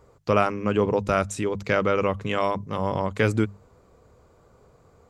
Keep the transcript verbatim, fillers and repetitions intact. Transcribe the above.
talán nagyobb rotációt kell belerakni a, a kezdő